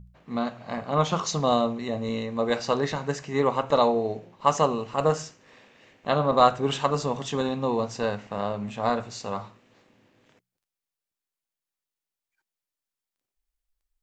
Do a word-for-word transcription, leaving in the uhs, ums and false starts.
ما انا شخص ما يعني ما بيحصليش احداث كتير، وحتى لو حصل حدث انا ما بعتبروش حدث وما باخدش بالي منه وانساه، فمش عارف الصراحة.